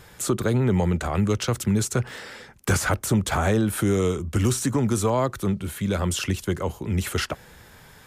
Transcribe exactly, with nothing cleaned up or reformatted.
zu drängen, dem momentanen Wirtschaftsminister. Das hat zum Teil für Belustigung gesorgt und viele haben es schlichtweg auch nicht verstanden.